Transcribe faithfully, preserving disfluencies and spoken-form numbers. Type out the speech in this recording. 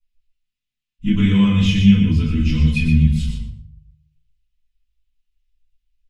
ибо Иоанн еще не был заключен в темницу.